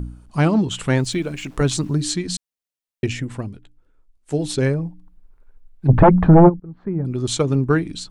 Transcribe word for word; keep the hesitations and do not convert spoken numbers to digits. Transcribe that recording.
I almost fancied I should presently see issue from it, full sail, and take to the open sea under the southern breeze.